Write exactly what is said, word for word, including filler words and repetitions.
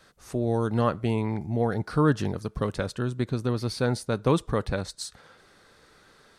for not being more encouraging of the protesters, because there was a sense that those protests